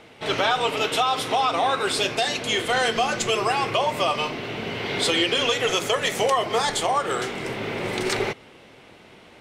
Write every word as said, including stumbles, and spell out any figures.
The battle for the top spot. Harder said thank you very much, went around both of them. So your new leader, the thirty-four of Max Harder.